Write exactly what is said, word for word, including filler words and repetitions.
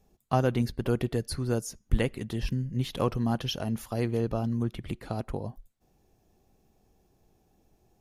Allerdings bedeutet der Zusatz „Black Edition“ nicht automatisch einen frei wählbaren Multiplikator.